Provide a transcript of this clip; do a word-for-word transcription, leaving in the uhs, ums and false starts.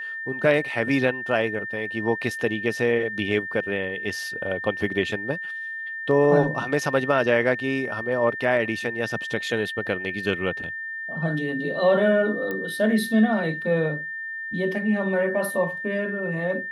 उनका एक heavy run try करते हैं कि वो किस तरीके से बिहेव कर रहे हैं इस कॉन्फ़िगरेशन में। तो हाँ हमें समझ में आ जाएगा कि हमें और क्या एडिशन या सब्सट्रैक्शन इसमें करने की जरूरत है। हाँ जी हाँ जी। और अ, सर इसमें ना एक अ, ये था कि हमारे पास सॉफ्टवेयर है